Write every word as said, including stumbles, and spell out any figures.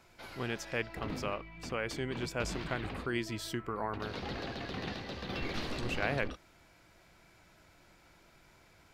when its head comes up. So I assume it just has some kind of crazy super armor. I wish I had